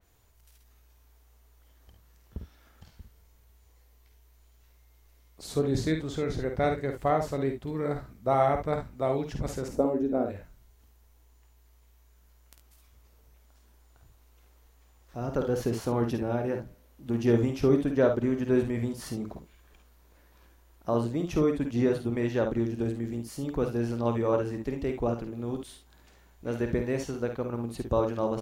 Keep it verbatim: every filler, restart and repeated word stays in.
Solicito, senhor secretário, que faça a leitura da ata da última sessão ordinária. A ata da sessão ordinária do dia vinte e oito de abril de dois mil e vinte e cinco. Aos vinte e oito dias do mês de abril de dois mil e vinte e cinco, às dezenove horas e trinta e quatro minutos, nas dependências da Câmara Municipal de Nova